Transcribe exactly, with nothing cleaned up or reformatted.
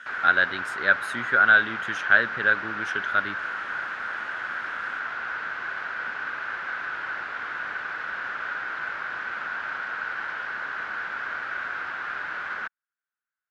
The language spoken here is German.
allerdings eher psychoanalytisch-heilpädagogische Tradition.